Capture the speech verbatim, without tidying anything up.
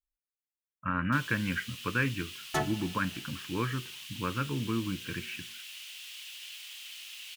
А она, конечно, подойдет, губы бантиком сложит, глаза голубые вытаращит.